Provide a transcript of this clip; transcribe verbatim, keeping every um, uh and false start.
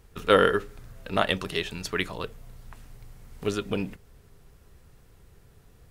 or not implications, what do you call it? Was it when